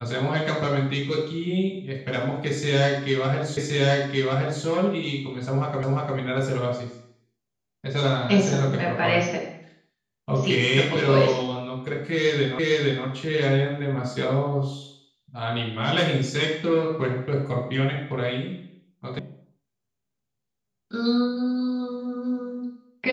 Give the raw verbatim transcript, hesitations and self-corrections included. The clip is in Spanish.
Hacemos el campamentico aquí, esperamos que sea que baje el, sea que baje el sol y comenzamos a, comenzamos a caminar hacia el oasis. Esa es, la, esa es lo que me parece. Ok, sí, pero ¿no crees que de, no que de noche hayan demasiados animales, insectos, por ejemplo, escorpiones por ahí? ¿No te... mm,